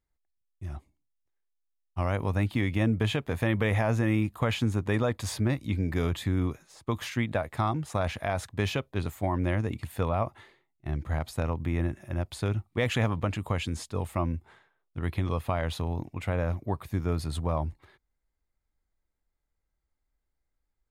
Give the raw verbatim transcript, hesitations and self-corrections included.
Yeah. All right. Well, thank you again, Bishop. If anybody has any questions that they'd like to submit, you can go to spokestreet.com slash ask bishop. There's a form there that you can fill out, and perhaps that'll be an, an episode. We actually have a bunch of questions still from the Rekindle a Fire, so we'll, we'll try to work through those as well.